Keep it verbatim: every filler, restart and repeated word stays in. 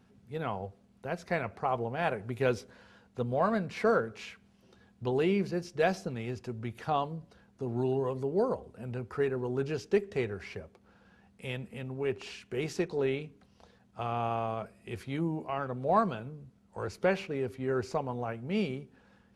you know, that's kind of problematic, because the Mormon Church believes its destiny is to become the ruler of the world and to create a religious dictatorship in, in which basically uh, if you aren't a Mormon, or especially if you're someone like me,